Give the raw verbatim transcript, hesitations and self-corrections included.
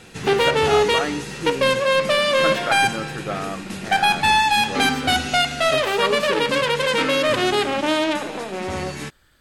uh, Lion King, Hunchback of Notre Dame, and Frozen. From Frozen,